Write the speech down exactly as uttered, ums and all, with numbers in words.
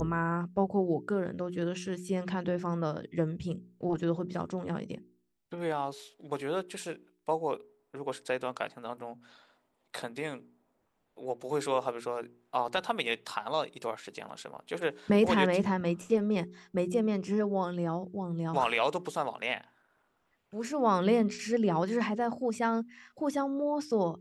我妈包括我个人都觉得是先看对方的人品，我觉得会比较重要一点。对呀，我觉得就是包括如果是在一段感情当中，肯定我不会说，好比说哦，但他们也谈了一段时间了，是吗？就是没我觉得谈没谈没见面，没见面只是网聊网聊。网聊都不算网恋。不是网恋，只是聊，就是还在互相互相摸索